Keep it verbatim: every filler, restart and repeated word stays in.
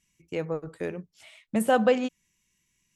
diye bakıyorum. Mesela Bali